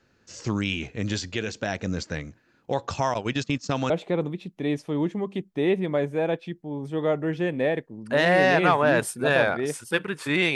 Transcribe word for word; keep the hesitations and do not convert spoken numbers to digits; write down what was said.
three and just get us back in this thing. Or Carl, we just need someone... Acho que era do vinte e três, foi o último que teve, mas era tipo jogador genérico. É, não, é, é sempre tinha.